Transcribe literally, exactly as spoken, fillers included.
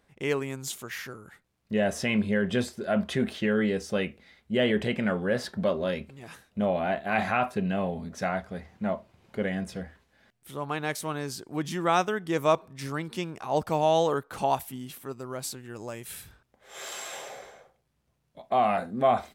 Aliens for sure. Yeah, same here. Just I'm too curious. Like, yeah, you're taking a risk, but like, yeah. no, I, I have to know exactly. No, good answer. So my next one is, would you rather give up drinking alcohol or coffee for the rest of your life? Uh, well,